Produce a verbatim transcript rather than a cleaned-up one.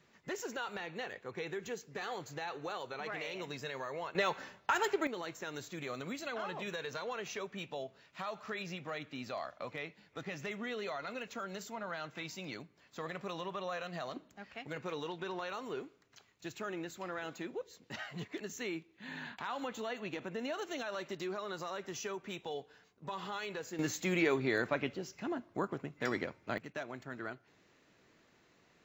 This is not magnetic, okay? They're just balanced that well that I right. can angle these anywhere I want. Now, I like to bring the lights down the studio, and the reason I want oh. to do that is I want to show people how crazy bright these are, okay? Because they really are. And I'm going to turn this one around facing you. So we're going to put a little bit of light on Helen. Okay. We're going to put a little bit of light on Lou. Just turning this one around too. Whoops. You're going to see how much light we get. But then the other thing I like to do, Helen, is I like to show people behind us in the studio here. If I could just, come on, work with me. There we go. All right, get that one turned around.